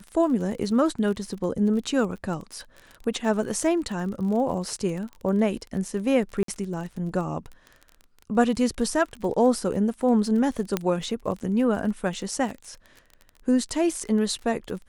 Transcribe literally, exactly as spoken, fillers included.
formula is most noticeable in the maturer cults, which have at the same time a more austere, ornate, and severe priestly life and garb. But it is perceptible also in the forms and methods of worship of the newer and fresher sects, whose tastes in respect of